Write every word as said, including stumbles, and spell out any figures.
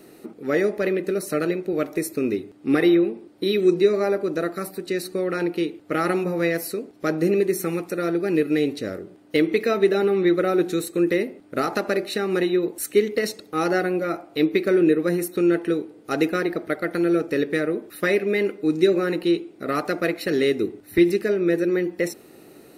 వయోపరిమితిలో సడలింపు వర్తిస్తుంది మరియు ఈ ఉద్యోగాలకు దరఖాస్తు చేసుకోవడానికి ప్రారంభ వయస్సు పద్దెనిమిది సంవత్సరాలుగా నిర్ణయించారు. ఎంపిక విధానం వివరాలు చూసుకుంటే రాత పరీక్ష మరియు స్కిల్ టెస్ట్ ఆధారంగా ఎంపికలు నిర్వహిస్తున్నట్లు అధికారిక ప్రకటనలో తెలిపారు. ఫైర్మెన్ ఉద్యోగానికి రాత పరీక్ష లేదు. Physical measurement test